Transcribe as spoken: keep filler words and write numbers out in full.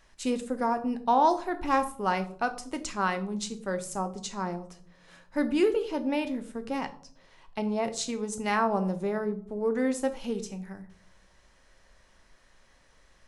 She had forgotten all her past life up to the time when she first saw the child. Her beauty had made her forget, and yet she was now on the very borders of hating her.